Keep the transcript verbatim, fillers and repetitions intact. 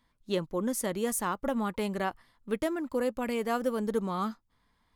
என் பொண்ணு சரியா சாப்பிட மாட்டேங்குறா, விட்டமின் குறைபாடு ஏதாவது வந்துடுமா?